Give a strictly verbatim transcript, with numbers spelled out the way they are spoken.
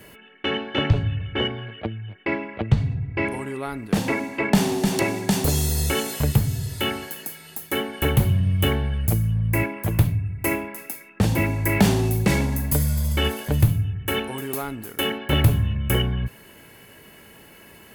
Orlando. Orlando.